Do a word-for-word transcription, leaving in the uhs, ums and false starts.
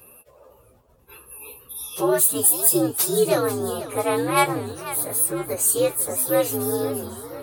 После стентирования коронарных сосудов сердца осложнения.